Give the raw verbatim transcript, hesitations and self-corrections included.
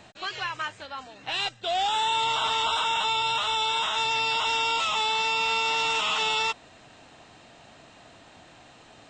Quanto é a maçã do amor? É dois!